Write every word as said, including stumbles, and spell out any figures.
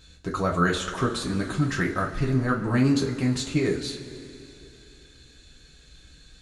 The cleverest crooks in the country are pitting their brains against his.